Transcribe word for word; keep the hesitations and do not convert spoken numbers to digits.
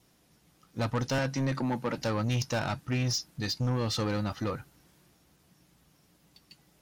La portada tiene como protagonista a Prince desnudo sobre una flor.